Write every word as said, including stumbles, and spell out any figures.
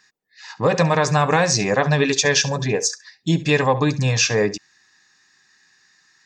В этом разнообразии равно величайший мудрец и первобытнейшее